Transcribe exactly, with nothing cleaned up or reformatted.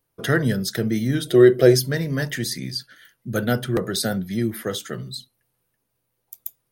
Quaternions can be used to replace many matrices, but not to represent view frustrums.